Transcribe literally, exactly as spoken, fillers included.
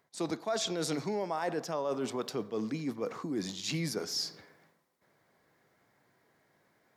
So the question isn't who am I to tell others what to believe, but who is Jesus?